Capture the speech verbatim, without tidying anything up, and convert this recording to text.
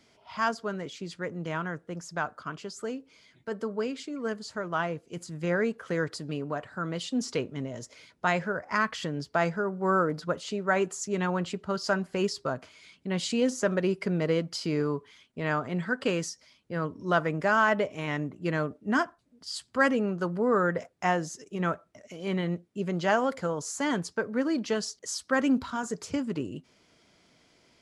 has one that she's written down or thinks about consciously, but the way she lives her life, it's very clear to me what her mission statement is by her actions, by her words, what she writes, you know, when she posts on Facebook. You know, she is somebody committed to, you know, in her case, you know, loving God and, you know, not spreading the word as, you know, in an evangelical sense, but really just spreading positivity.